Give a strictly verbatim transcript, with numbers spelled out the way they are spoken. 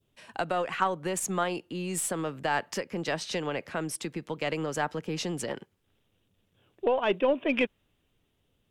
about how this might ease some of that congestion when it comes to people getting those applications in? Well, I don't think it's